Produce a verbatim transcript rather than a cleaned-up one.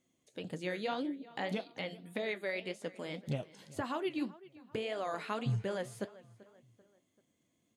because you're young and, yep. and very, very disciplined. Yep. So how did you build or how do you build a